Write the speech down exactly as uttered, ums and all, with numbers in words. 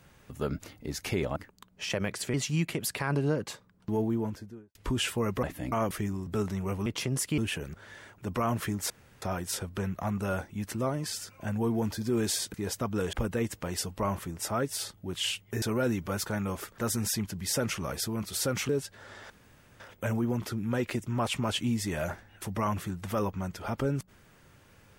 of them is key. Shemex is UKIP's candidate. What we want to do is push for a brownfield building revolution. The brownfield sites have been underutilized, and what we want to do is establish a database of brownfield sites, which is already, but it's kind of doesn't seem to be centralized. So we want to centralize it, and we want to make it much, much easier for brownfield development to happen.